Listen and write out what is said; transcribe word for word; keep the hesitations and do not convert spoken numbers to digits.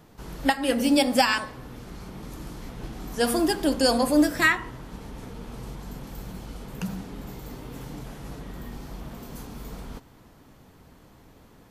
Đặc điểm gì nhận dạng giữa phương thức trừu tượng và phương thức khác?